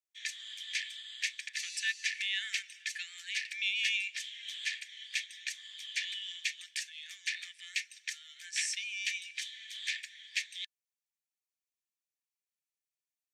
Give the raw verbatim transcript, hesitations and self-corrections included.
Protect me and guide me. Oh, to your love and mercy.